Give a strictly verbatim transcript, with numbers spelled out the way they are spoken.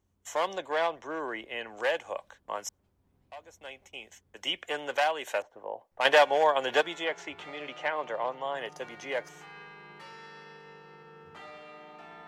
From the Ground Brewery in Red Hook on August nineteenth, the Deep in the Valley Festival. Find out more on the W G X C community calendar online at W G X